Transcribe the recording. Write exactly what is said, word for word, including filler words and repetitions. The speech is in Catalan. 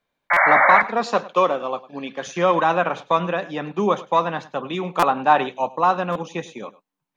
La part receptora de la comunicació haurà de respondre i ambdues poden establir un calendari o pla de negociació.